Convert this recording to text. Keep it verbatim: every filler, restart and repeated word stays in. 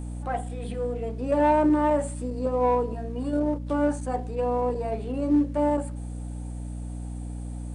pasižiūriu dienas, joju miltus, atjoja žintas.